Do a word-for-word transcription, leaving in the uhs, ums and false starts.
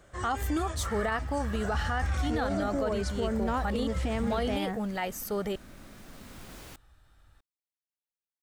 आफ्नो छोराको विवाह किन नगरिदिएको भनी मैले उनलाई सोधे।